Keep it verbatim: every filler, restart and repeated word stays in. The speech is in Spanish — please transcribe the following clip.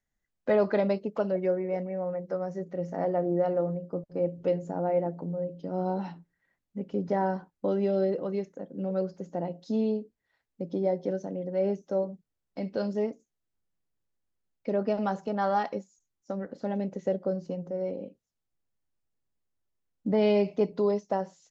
Pero créeme que cuando yo vivía en mi momento más estresada de la vida, lo único que pensaba era como de que, ah, de que ya odio, odio estar, no me gusta estar aquí, de que ya quiero salir de esto. Entonces, creo que más que nada es som- solamente ser consciente de, de que tú estás